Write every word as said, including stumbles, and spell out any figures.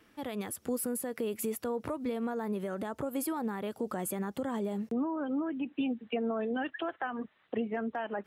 Ne-a spus însă că există o problemă la nivel de aprovizionare cu gaze naturale. Nu, nu depinde de noi. Noi tot am prezentat la